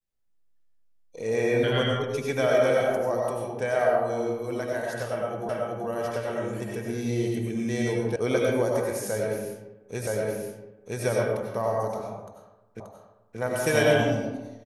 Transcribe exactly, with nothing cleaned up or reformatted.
إيه، وبنوت كده يضيع وقته وبتاع، ويقول لك هشتغل بكره، بكره هشتغل الحته دي بالليل وبتاع، يقول لك الوقت كالسيف، اذهب اذهب تقطع قطعك. الامثله دي